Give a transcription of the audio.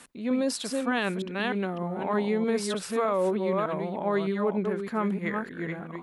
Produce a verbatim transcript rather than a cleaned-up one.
You missed a friend, you know, or you missed a foe, you know, or you wouldn't have come here, you know.